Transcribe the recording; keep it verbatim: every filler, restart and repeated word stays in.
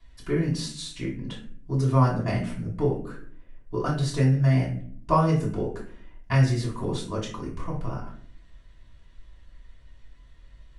experienced student will divine the man from the book, will understand the man by the book, as is of course logically proper.